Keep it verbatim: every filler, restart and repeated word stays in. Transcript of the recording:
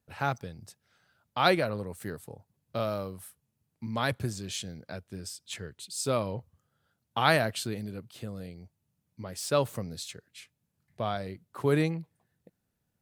happened, I got a little fearful of my position at this church. So I actually ended up killing myself from this church by quitting